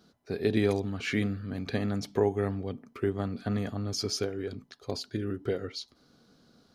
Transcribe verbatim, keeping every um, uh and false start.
The ideal machine maintenance program would prevent any unnecessary and costly repairs.